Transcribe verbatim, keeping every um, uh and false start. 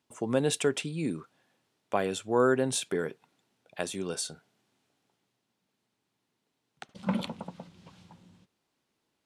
will minister to you by His Word and Spirit as you listen.